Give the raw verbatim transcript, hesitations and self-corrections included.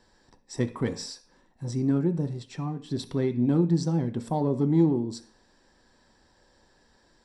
said Chris, as he noted that his charge displayed no desire to follow the mules.